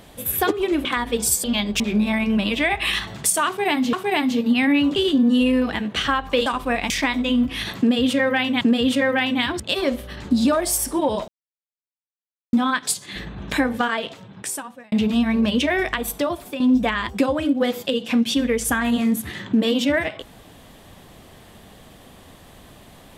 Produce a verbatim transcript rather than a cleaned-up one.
Some people have a engineering major. Software, eng software engineering is a new and popular software and trending major right now. Major right now. If your school not provide software engineering major, I still think that going with a computer science major